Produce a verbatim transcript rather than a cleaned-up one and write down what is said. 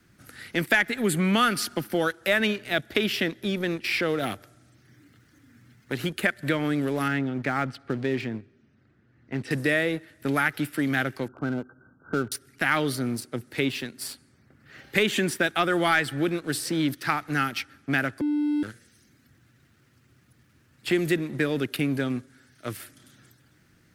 In fact, it was months before any a patient even showed up. But he kept going, relying on God's provision. And today, the Lackey Free Medical Clinic serves thousands of patients. Patients that otherwise wouldn't receive top-notch medical care. Jim didn't build a kingdom of